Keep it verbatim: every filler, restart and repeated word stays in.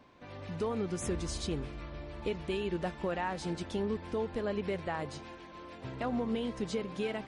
Dono do seu destino. Herdeiro da coragem de quem lutou pela liberdade. É o momento de erguer a